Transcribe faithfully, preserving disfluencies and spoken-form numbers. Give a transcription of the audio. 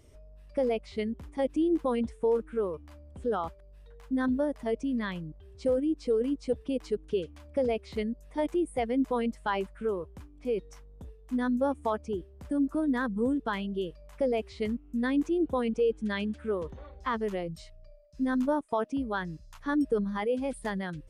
Collection, thirteen point four crore. Flop. Number thirty-nine. Chori Chori Chupke Chupke. Collection, thirty-seven point five crore. Hit. Number forty. Tumko Na Bhool Payenge. Collection, nineteen point eight nine crore. Average. Number forty-one. Hum Tumhare Hai Sanam.